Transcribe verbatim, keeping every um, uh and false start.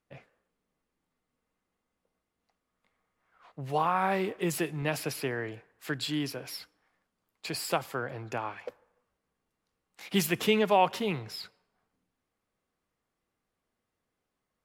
Why is it necessary for Jesus to suffer and die? He's the King of all kings.